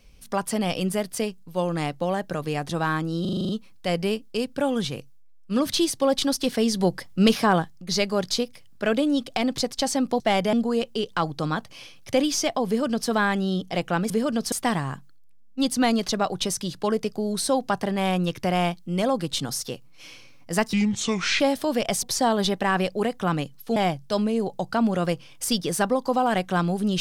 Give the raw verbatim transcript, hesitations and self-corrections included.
V placené inzerci volné pole pro vyjadřování, tedy i pro lži. Mluvčí společnosti Facebook Michal Gřegorčik pro deník N před časem popédenguje i automat, který se o vyhodnocování reklamy vyhodnoco stará. Nicméně třeba u českých politiků jsou patrné některé nelogičnosti. Zatímco šéfovi S psal, že právě u reklamy funguje Tomio Okamurovi síť zablokovala reklamu, v níž